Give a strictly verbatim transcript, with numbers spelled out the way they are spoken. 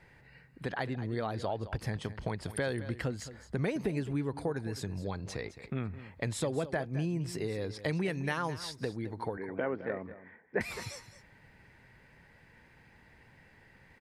that I didn't realize all the potential points of failure, because the main thing is we recorded this in one take. Mm. And so what that means is, and we announced that we recorded it in one take. That was dumb.